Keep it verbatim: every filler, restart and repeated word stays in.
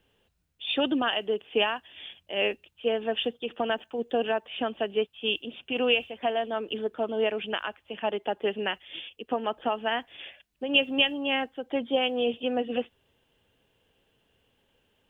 siódma edycja, gdzie we wszystkich ponad półtora tysiąca dzieci inspiruje się Heleną i wykonuje różne akcje charytatywne i pomocowe. My niezmiennie co tydzień jeździmy z występami